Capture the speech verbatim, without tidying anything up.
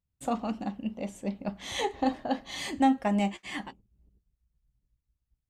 そうなんですよ。なんかね、